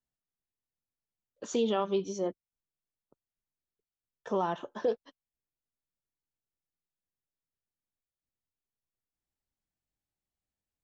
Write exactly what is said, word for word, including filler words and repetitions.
Sim, já ouvi dizer, claro.